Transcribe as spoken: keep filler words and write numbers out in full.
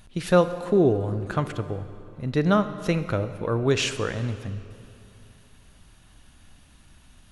He felt cool and comfortable and did not think of or wish for anything.